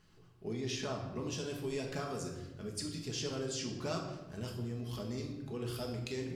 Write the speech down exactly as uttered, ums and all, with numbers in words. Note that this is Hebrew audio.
או יהיה שם, לא משנה איפה יהיה הקו הזה. המציאות תתיישר על איזשהו קו, אנחנו נהיה מוכנים, כל אחד מכם,